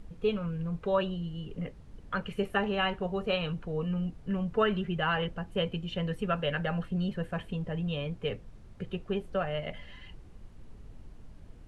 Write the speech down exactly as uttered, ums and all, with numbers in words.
te non, non puoi, anche se sai che hai poco tempo, non, non puoi liquidare il paziente dicendo sì va bene abbiamo finito e far finta di niente, perché questo è